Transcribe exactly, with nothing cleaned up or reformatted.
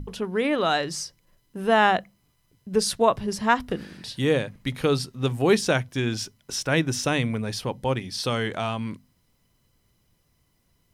to realise that the swap has happened. Yeah, because the voice actors stay the same when they swap bodies. So um,